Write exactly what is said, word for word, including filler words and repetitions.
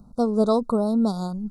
The Little Gray Man.